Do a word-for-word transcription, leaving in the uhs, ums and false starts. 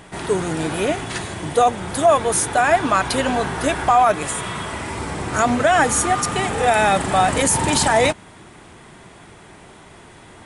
তরুণীরে দগ্ধ অবস্থায় মাঠের মধ্যে পাওয়া গেছে। আমরা আইসি আজকে এসপি সাহেব